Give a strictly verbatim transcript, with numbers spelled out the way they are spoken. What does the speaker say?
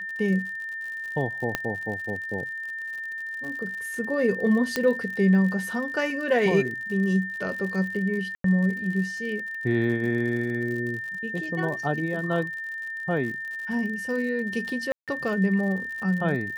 で、ほうほうほうほうほうほう。なんかすごい面白くて、なんかさんかいぐらい映画はい。見に行ったとかっていう人もいるし、へえ。え、劇団そのア四とか、リアナはい、はい、そういう劇場とかでも、あの、はい。